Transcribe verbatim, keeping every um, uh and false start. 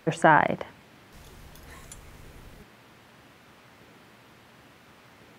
your side.